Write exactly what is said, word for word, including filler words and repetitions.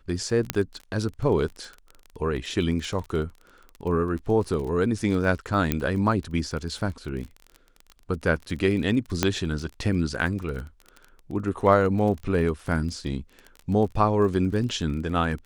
They said that as a poet, or a shilling shocker, or a reporter, or anything of that kind, I might be satisfactory, but that to gain any position as a Thames angler would require more play of fancy, more power of invention than I